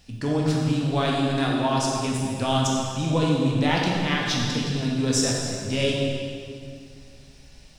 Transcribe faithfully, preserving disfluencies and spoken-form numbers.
Going for B Y U in that loss against the Dons. B Y U will be back in action taking on U S F today.